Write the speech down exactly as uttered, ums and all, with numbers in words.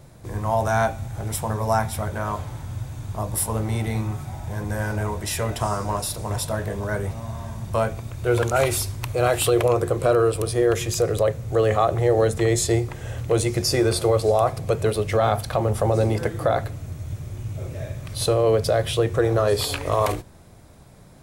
and all that. I just want to relax right now uh, before the meeting, and then it'll be showtime when I, when I start getting ready. But there's a nice, and actually one of the competitors was here. She said it was like really hot in here. Where's the A C? Was you could see this door's locked, but there's a draft coming from underneath the crack. So it's actually pretty nice. Um,